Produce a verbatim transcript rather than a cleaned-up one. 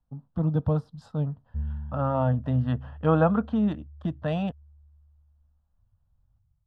pelo depósito de sangue. Ah, entendi. Eu lembro que, que tem